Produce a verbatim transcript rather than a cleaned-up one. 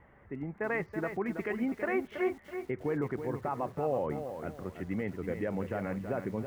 degli interessi, la politica, gli intrecci, e quello che portava poi al procedimento che abbiamo già analizzato e